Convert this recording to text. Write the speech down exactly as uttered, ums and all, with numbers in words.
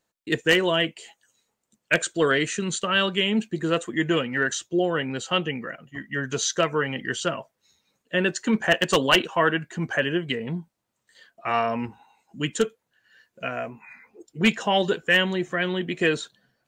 if they like exploration style games, because that's what you're doing. You're exploring this hunting ground. You're, you're discovering it yourself. And it's comp- it's a lighthearted, competitive game. Um, we took, um, we called it family friendly because